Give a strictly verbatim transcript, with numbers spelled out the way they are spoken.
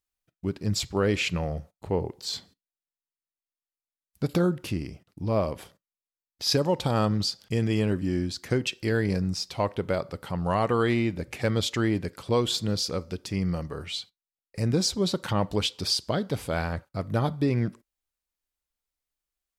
with inspirational quotes. The third key, love. Several times in the interviews, Coach Arians talked about the camaraderie, the chemistry, the closeness of the team members. And this was accomplished despite the fact of not being